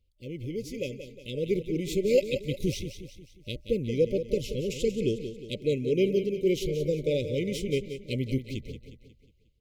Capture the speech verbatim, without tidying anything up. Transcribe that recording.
আমি ভেবেছিলাম আমাদের পরিষেবায় আপনি খুশি। আপনার নিরাপত্তার সমস্যাগুলো আপনার মনের মতন করে সমাধান করা হয়নি শুনে আমি দুঃখিত।